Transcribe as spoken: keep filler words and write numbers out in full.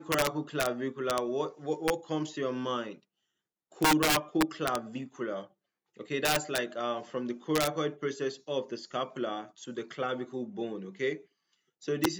Coracoclavicular, what, what what comes to your mind? Coracoclavicular. Okay, that's like uh, from the coracoid process of the scapula to the clavicle bone. Okay, so this